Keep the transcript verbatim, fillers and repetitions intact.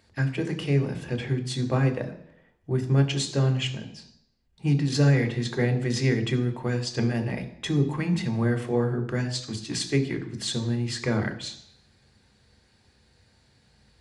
After the Caliph had heard Zubaydah with much astonishment, he desired his Grand Vizier to request Amene to acquaint him wherefore her breast was disfigured with so many scars.